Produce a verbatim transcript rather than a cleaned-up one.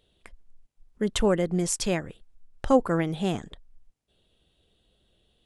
retorted Miss Terry, poker in hand.